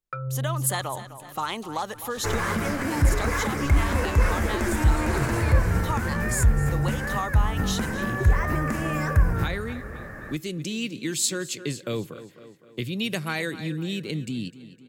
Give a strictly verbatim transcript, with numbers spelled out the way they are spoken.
So don't settle. Find love at first drive and start shopping now at CarMax dot com. CarMax, the way car buying should be. Hiring? With Indeed, your search is over. If you need to hire, you need Indeed.